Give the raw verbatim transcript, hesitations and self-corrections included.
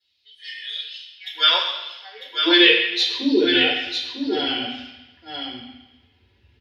Well, well, when it's cool enough, it's cool enough. Um,